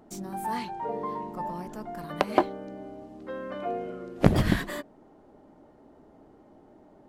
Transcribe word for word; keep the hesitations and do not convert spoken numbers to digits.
しなさい。ここ置いとくからね。